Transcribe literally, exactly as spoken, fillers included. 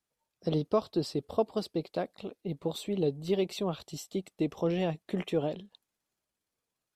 Elle y porte ses propres spectacles et poursuit la direction artistique des projets culturels.